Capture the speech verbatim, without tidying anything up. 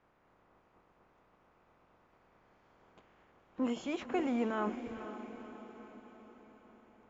лисичка лина